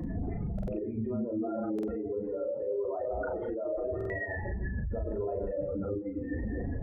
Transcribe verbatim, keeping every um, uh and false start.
But if you're doing a lot of they would uh, they were like push it up and something like that for no reason.